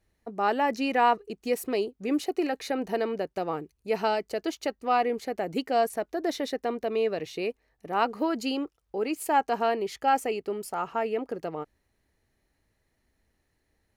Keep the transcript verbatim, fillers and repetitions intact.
बालाजीराव् इत्यस्मै विंशतिलक्षं धनं दत्तवान्, यः चतुश्चत्वारिंशदधिक सप्तदशशतं तमे वर्षे राघोजीम् ओरिस्सातः निष्कासयितुं साहाय्यं कृतवान्।